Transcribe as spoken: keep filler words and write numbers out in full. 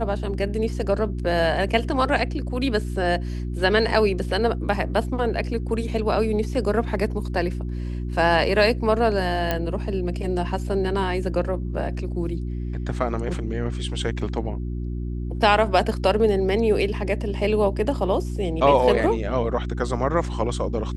عشان بجد نفسي اجرب. انا اكلت مره اكل كوري بس زمان قوي، بس انا بح- بسمع ان الاكل الكوري حلو قوي ونفسي اجرب حاجات مختلفه. فايه رايك مره ل- نروح المكان ده؟ حاسه ان انا عايزه اجرب اكل كوري. اتفقنا مية في المية، مفيش مشاكل طبعا. وتعرف بقى تختار من المنيو ايه الحاجات الحلوه وكده، خلاص يعني بقيت اه اه خبره. يعني اه رحت كذا مرة فخلاص اقدر